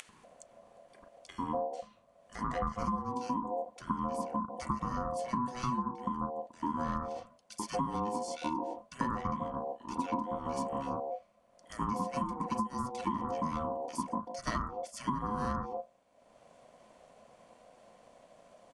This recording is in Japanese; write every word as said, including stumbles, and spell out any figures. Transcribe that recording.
なんか食べ物系なんですよ。だからそれくらいのものは必要ないですし、考えてもできると思うんですよね。なんでそれ特別なスキルなんてないんですよ。ただ必要なのは